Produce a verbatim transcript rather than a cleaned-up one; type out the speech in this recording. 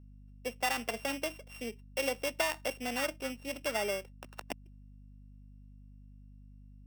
¿Estarán presentes si Lz es menor que un cierto valor?